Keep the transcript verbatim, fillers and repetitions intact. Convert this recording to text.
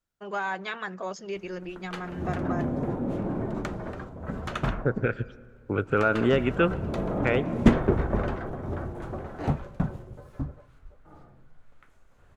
Nggak nyaman kalau sendiri, lebih nyaman bareng-bareng. Kebetulan ya gitu. Oke. Okay.